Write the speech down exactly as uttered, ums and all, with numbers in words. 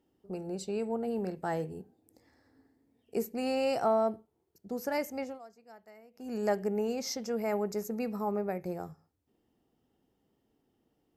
मिलनी चाहिए वो नहीं मिल पाएगी। इसलिए दूसरा इसमें जो लॉजिक आता है कि लग्नेश जो है वो जिस भी भाव में बैठेगा